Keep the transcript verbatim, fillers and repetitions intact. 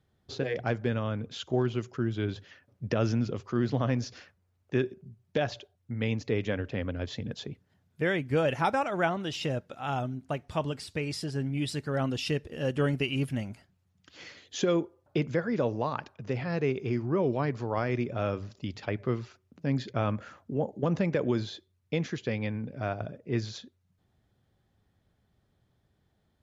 say I've been on scores of cruises, dozens of cruise lines. The best main stage entertainment I've seen at sea. Very good. How about around the ship, um, like public spaces and music around the ship uh, during the evening? So it varied a lot. They had a, a real wide variety of the type of things. Um, one, one thing that was interesting and uh, is